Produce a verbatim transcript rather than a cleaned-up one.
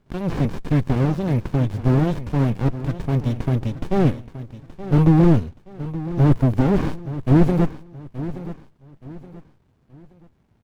Hindsight two thousand twenty-four point twenty twenty-two. Number one. Or for this, using it